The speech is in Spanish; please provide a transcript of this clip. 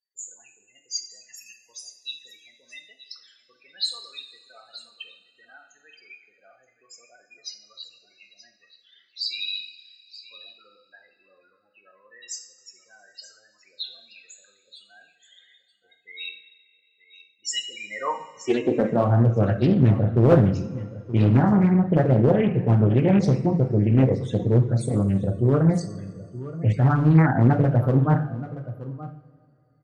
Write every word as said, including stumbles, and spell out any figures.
ser más inteligente, sí, tenés que hacer las cosas inteligentemente, porque no es solo, viste, trabajar mucho, de nada sirve que, que trabajes doce horas al día si no lo haces inteligentemente. Si, si por ejemplo, la, lo, los motivadores, los que se dedican a dar charlas de motivación y desarrollo personal, este, dicen que el dinero tiene que estar trabajando por aquí mientras tú duermes. Y nada más que la realidad es que cuando llegan esos puntos que el dinero se produzca solo mientras tú duermes, estás en una, en una plataforma